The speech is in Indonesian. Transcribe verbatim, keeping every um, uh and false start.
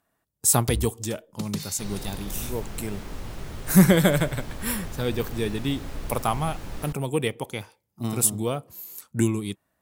sampai Jogja komunitasnya gue cari. Gokil. Sampai Jogja. Jadi pertama kan rumah gue Depok ya. Mm-hmm. Terus gue dulu itu